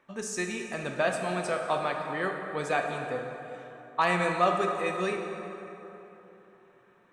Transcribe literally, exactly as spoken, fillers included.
The city and the best moments of my career was at Inter. I am in love with Italy